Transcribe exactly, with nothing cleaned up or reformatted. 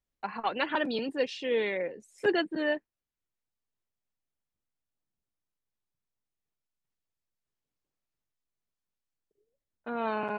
啊，好，那他的名字是四个字？嗯、